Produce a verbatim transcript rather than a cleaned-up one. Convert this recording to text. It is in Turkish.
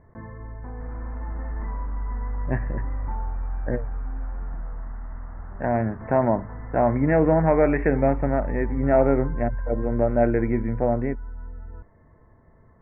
Evet. Yani tamam. Tamam. Yine o zaman haberleşelim. Ben sana e, yine ararım. Yani Trabzon'dan nereleri gezeyim falan diye.